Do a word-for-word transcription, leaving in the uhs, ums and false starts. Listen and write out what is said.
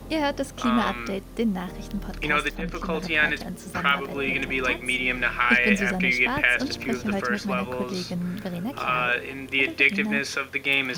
Ihr hört das Klima-Update, den Nachrichten-Podcast. You know, the difficulty on it's probably going to be like medium to high after you get past a few of the first levels. Uh, and the addictiveness of the game is